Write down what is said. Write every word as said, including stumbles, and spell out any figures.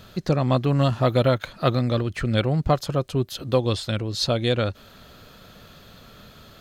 Տրամադունը հագարակ ակնկալություններում բարձրացուց դոգոսներու սագերը